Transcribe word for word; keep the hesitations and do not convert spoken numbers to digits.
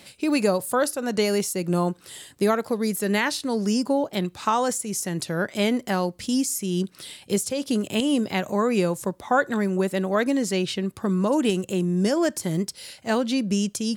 Here we go. First on the Daily Signal, the article reads, the National Legal and Policy Center, N L P C, is taking aim at Oreo for partnering with an organization promoting a militant L G B T